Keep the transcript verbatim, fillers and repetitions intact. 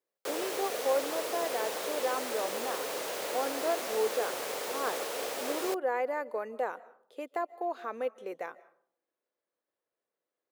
ᱩᱱᱤ ᱫᱚ ᱠᱚᱨᱢᱚᱛᱟ ᱨᱟᱡᱽᱡᱚ ᱨᱟᱢ ᱨᱚᱢᱱᱟ, ᱚᱱᱫᱷᱚᱨ ᱵᱷᱳᱡᱟ ᱟᱨ ᱢᱩᱨᱩ ᱨᱟᱭᱨᱟ ᱜᱚᱱᱰᱟ ᱠᱷᱮᱛᱟᱵ ᱠᱚ ᱦᱟᱢᱮᱴ ᱞᱮᱫᱟ ᱾